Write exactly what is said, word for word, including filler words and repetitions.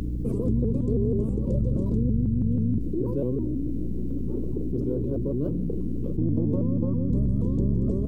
Was there a cat on that?